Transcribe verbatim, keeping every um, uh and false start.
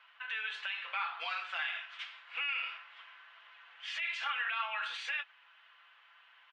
do is think about one thing. Hmm, six hundred dollars a set.